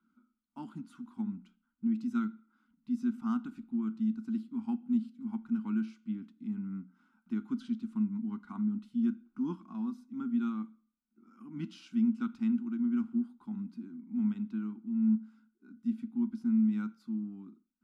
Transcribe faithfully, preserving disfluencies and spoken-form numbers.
auch hinzukommt, nämlich dieser, diese Vaterfigur, die tatsächlich überhaupt nicht, überhaupt keine Rolle spielt in der Kurzgeschichte von Murakami und hier durchaus immer wieder mitschwingt, latent oder immer wieder hochkommt, Momente, um die Figur ein bisschen mehr zu